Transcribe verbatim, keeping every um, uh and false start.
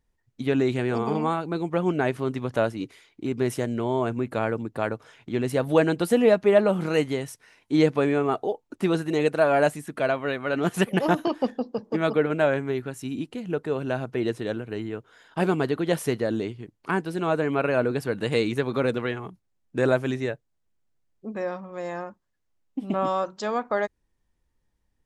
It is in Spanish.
Y yo le dije a mi mamá, Ujú. mamá, ¿me compras un iPhone? Tipo, estaba así. Y me decía, no, es muy caro, muy caro. Y yo le decía, bueno, entonces le voy a pedir a los reyes. Y después mi mamá, oh, tipo, se tenía que tragar así su cara por ahí para no hacer nada. Y me acuerdo una vez me dijo así, ¿y qué es lo que vos le vas a pedir a a los reyes? Y yo, ay, mamá, yo que ya sé, ya le dije. Ah, entonces no va a tener más regalo, qué suerte. Hey, y se fue corriendo por mi mamá. De la felicidad. Dios mío. No, yo me acuerdo